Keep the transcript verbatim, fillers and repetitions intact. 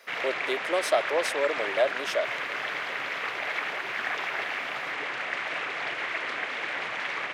पद्देंतलो सातवो स्वर म्हणल्यार निषाद.